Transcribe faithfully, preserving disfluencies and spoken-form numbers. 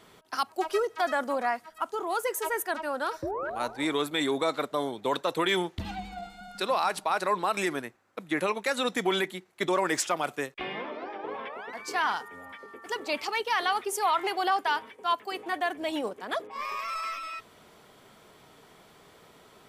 आपको क्यों इतना दर्द हो रहा है? आप तो रोज एक्सरसाइज करते हो ना? माधवी, रोज मैं योगा करता हूँ, दौड़ता थोड़ी हूँ। चलो आज पांच राउंड मार लिए मैंने, अब जेठालाल को क्या जरूरत थी बोलने की कि दो राउंड एक्स्ट्रा मारते हैं? अच्छा, मतलब जेठा भाई के अलावा किसी और ने बोला होता तो आपको इतना दर्द नहीं होता ना?